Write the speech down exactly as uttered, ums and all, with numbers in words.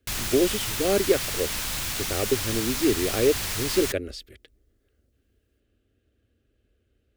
بہٕ اوسُس واریاہ خۄش کتابہٕ ہینہٕ وز رعایت حٲصل کرنس پیٹھ۔